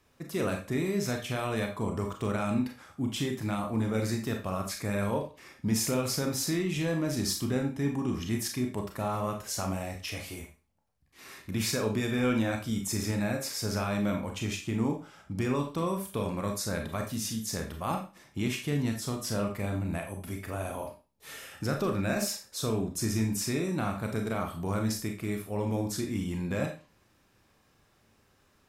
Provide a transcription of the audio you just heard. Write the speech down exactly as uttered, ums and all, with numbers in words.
Pěti lety začal jako doktorand učit na Univerzitě Palackého. Myslel jsem si, že mezi studenty budu vždycky potkávat samé Čechy. Když se objevil nějaký cizinec se zájmem o češtinu, bylo to v tom roce dva tisíce dva ještě něco celkem neobvyklého. Za to dnes jsou cizinci na katedrách bohemistiky v Olomouci i jinde